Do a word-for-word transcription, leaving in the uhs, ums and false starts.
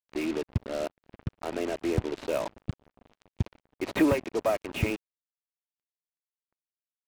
that uh, I may not be able to sell. It's too late to go back and change